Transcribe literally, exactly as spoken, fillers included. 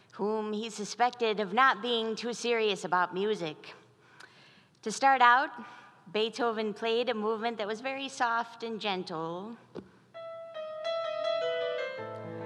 whom he suspected of not being too serious about music. To start out, Beethoven played a movement that was very soft and gentle.